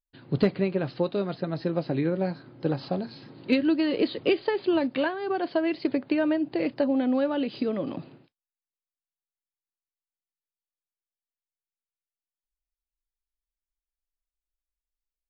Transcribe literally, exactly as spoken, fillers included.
¿Ustedes creen que la foto de Marcial Maciel va a salir de, la, de las salas? Es lo que es, esa es la clave para saber si efectivamente esta es una nueva legión o no.